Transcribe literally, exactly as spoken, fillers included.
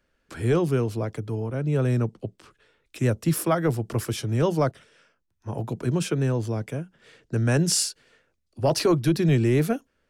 Op heel veel vlakken door. Hè. Niet alleen op, op creatief vlak of op professioneel vlak, maar ook op emotioneel vlak. Hè. De mens, wat je ook doet in je leven,